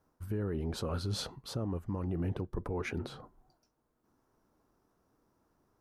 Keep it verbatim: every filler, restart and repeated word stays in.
varying sizes, some of monumental proportions.